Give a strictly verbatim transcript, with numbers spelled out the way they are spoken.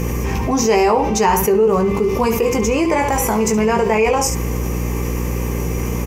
Um gel de ácido hialurônico com efeito de hidratação e de melhora da elasticidade